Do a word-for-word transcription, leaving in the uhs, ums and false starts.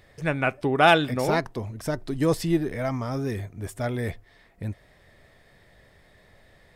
natural, ¿no? Exacto, exacto. Yo sí era más de, de estarle... En...